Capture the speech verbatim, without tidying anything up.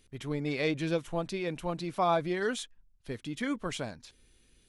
Between the ages of twenty and twenty-five years, fifty-two percent.